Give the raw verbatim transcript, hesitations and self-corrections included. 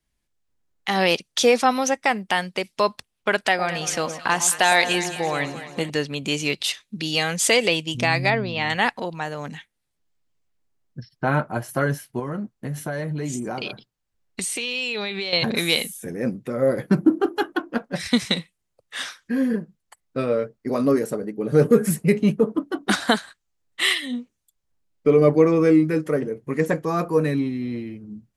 A ver, ¿qué famosa cantante pop protagonizó A Star is Born del dos mil dieciocho? ¿Beyoncé, Lady Gaga, Mm, Rihanna o Madonna? Está A Star is Born, esa es Lady Sí, Gaga. sí, muy bien, muy bien. Excelente. Ah, igual no vi esa película, debo decirlo. Solo me acuerdo del, del tráiler, porque se actuaba con el,